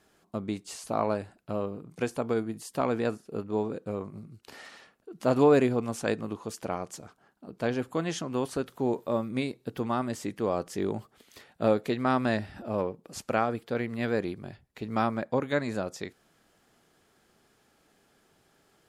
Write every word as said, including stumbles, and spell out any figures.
byť stále, prestávajú byť stále viac dôver, tá dôveryhodnosť sa jednoducho stráca. Takže v konečnom dôsledku my tu máme situáciu, keď máme správy, ktorým neveríme, keď máme organizácie,